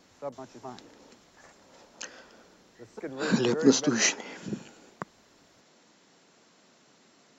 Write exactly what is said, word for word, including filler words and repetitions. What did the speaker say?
Хлеб насущный.